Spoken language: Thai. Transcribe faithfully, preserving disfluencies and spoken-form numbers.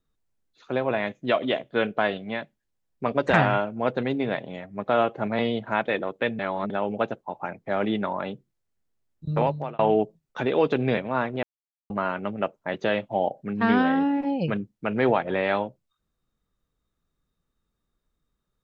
เขาเรียกว่าอะไรนะเหยาะแหยะเกินไปอย่างเงี้ยมันก็จะค่ะมันก็จะไม่เหนื่อยไงมันก็ทำให้ฮาร์ทเรทเราเต้นน้อยแล้วมันก็จะเผาผลาญแคลอรี่น้อยอืแต่ว่าพอเรามคาร์ดิโอจนเหนื่อยมากเนี่ยมาเนาะมันแบบหายใจหอบมันใชเหนื่อย่มันมันไม่ไหวแล้ว